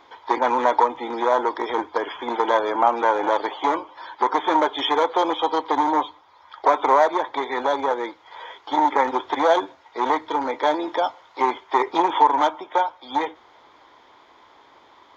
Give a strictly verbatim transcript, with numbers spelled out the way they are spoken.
tengan una continuidad lo que es el perfil de la demanda de la región. Lo que es el bachillerato, nosotros tenemos cuatro áreas, que es el área de química industrial, electromecánica, este, informática y